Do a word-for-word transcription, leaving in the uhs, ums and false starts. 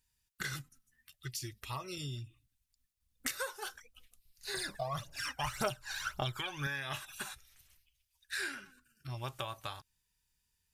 그치, 방이. 아, 아, 아, 그렇네. 아, 아, 맞다, 맞다.